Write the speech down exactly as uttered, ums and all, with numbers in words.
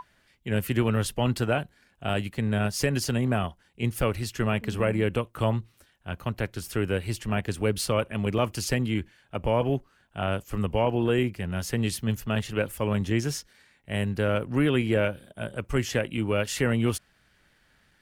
you know, if you do want to respond to that, uh, you can uh, send us an email, info at history makers radio dot com. Uh, contact us through the History Makers website, and we'd love to send you a Bible uh, from the Bible League and uh, send you some information about following Jesus, and uh, really uh, appreciate you uh, sharing your